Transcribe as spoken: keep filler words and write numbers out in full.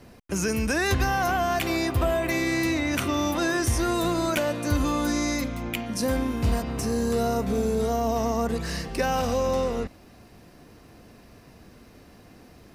जिंदगानी बड़ी खूबसूरत हुई, जन्नत अब और क्या हो।